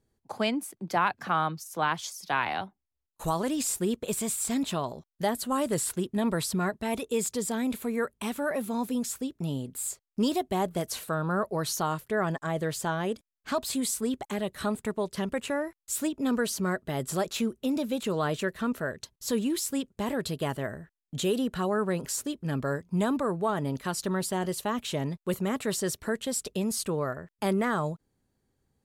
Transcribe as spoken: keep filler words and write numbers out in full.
quince.com slash style. Quality sleep is essential. That's why the Sleep Number Smart Bed is designed for your ever-evolving sleep needs. Need a bed that's firmer or softer on either side? Helps you sleep at a comfortable temperature? Sleep Number Smart Beds let you individualize your comfort, so you sleep better together. J D Power ranks Sleep Number number one in customer satisfaction with mattresses purchased in-store. And now,